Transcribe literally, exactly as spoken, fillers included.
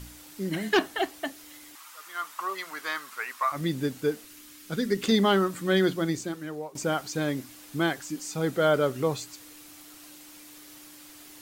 Mm-hmm. I mean, I'm green with envy, but I mean, the, the, I think the key moment for me was when he sent me a WhatsApp saying, Max, it's so bad I've lost